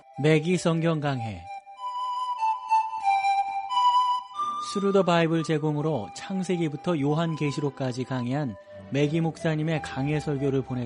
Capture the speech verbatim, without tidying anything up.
매기 성경 강해 스루 더 바이블 제공으로 창세기부터 요한계시록까지 강해한 매기 목사님의 강해 설교를 보내